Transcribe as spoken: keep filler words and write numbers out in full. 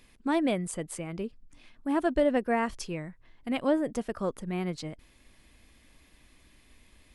"I'm in," said Sandy. "We have a bit of a graft here, and it wasn't difficult to manage it."